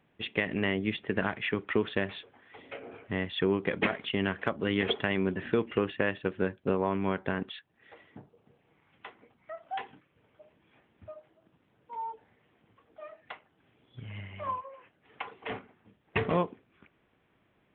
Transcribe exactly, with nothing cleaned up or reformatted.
just getting uh, used to the actual process. Uh, so we'll get back to you in a couple of years' time with the full process of the, the lawnmower dance. Yay. Oh.